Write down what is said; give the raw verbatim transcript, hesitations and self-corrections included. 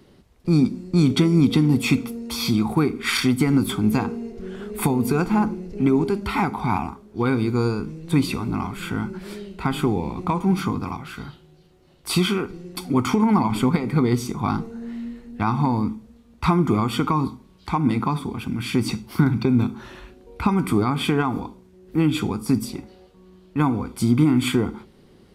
一一帧一帧的去体会时间的存在，否则它流得太快了。我有一个最喜欢的老师，他是我高中时候的老师，其实我初中的老师我也特别喜欢，然后他们主要是告诉他们没告诉我什么事情，真的，他们主要是让我认识我自己，让我即便是